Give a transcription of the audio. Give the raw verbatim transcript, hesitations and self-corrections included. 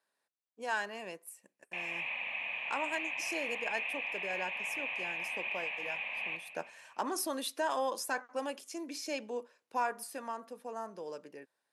Yani, evet, eee, ama, hani, şeyle bir al çok da bir alakası yok yani sopayla sonuçta. Ama sonuçta o saklamak için bir şey bu pardösü, manto falan da olabilir.